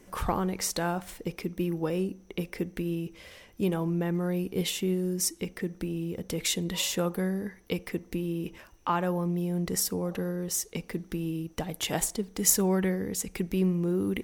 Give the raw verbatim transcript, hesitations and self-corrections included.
chronic stuff. It could be weight. It could be, you know, memory issues. It could be addiction to sugar. It could be autoimmune disorders. It could be digestive disorders. It could be mood